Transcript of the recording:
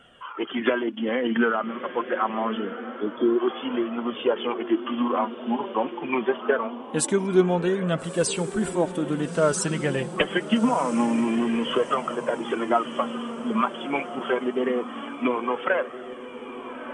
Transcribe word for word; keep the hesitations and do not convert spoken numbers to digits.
et qu'ils allaient bien, et il leur a même apporté à manger. Et que aussi les négociations étaient toujours en cours, donc nous espérons. Est-ce que vous demandez une implication plus forte de l'État sénégalais? Effectivement, nous, nous, nous souhaitons que l'État du Sénégal fasse le maximum pour faire libérer nos, nos frères.